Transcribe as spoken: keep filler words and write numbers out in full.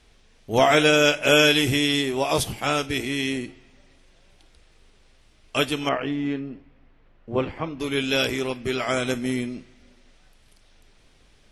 وعلى آله وأصحابه أجمعين والحمد لله رب العالمين